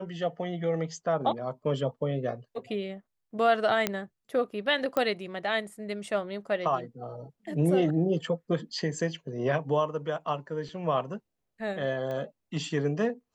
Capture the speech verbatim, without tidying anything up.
bir Japonya'yı görmek isterdim ya. Aklıma Japonya geldi. Çok iyi. Bu arada aynen. Çok iyi. Ben de Kore diyeyim hadi. Aynısını demiş olmayayım. Kore diyeyim. Hayda. Niye, Tamam. niye çok da şey seçmedin ya? Bu arada bir arkadaşım vardı. He. Ee, iş yerinde.